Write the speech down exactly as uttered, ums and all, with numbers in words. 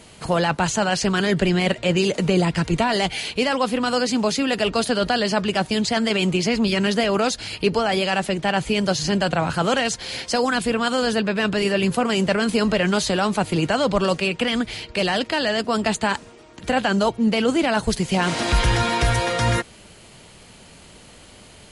La pasada semana el primer edil de la capital. Hidalgo ha afirmado que es imposible que el coste total de esa aplicación sean de veintiséis millones de euros y pueda llegar a afectar a ciento sesenta trabajadores. Según ha afirmado, desde el P P han pedido el informe de intervención, pero no se lo han facilitado, por lo que creen que el alcalde de Cuenca está tratando de eludir a la justicia.